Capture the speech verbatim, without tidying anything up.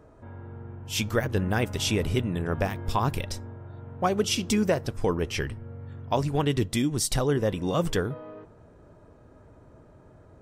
She grabbed a knife that she had hidden in her back pocket. Why would she do that to poor Richard? All he wanted to do was tell her that he loved her.